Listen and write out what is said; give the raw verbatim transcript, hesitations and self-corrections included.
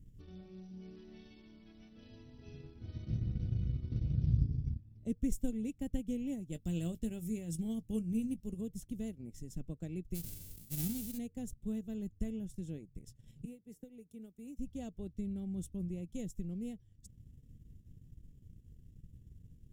Επιστολή καταγγελία για παλαιότερο βιασμό από νυν υπουργό της κυβέρνησης. Αποκαλύπτει γράμμα γυναίκας που έβαλε τέλος στη ζωή της. Η επιστολή κοινοποιήθηκε από την Ομοσπονδιακή Αστυνομία